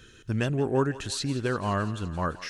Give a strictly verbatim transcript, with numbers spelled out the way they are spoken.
The men were ordered to seize their arms and march.